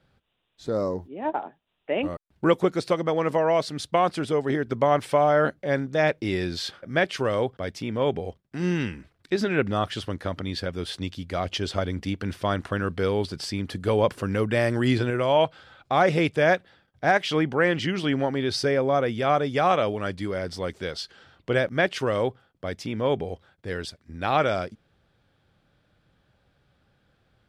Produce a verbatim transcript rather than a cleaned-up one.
So yeah, thanks. Uh, real quick, let's talk about one of our awesome sponsors over here at the Bonfire, and that is Metro by T-Mobile. Mmm. Isn't it obnoxious when companies have those sneaky gotchas hiding deep in fine printer bills that seem to go up for no dang reason at all? I hate that. Actually, brands usually want me to say a lot of yada yada when I do ads like this. But at Metro by T-Mobile, there's nada.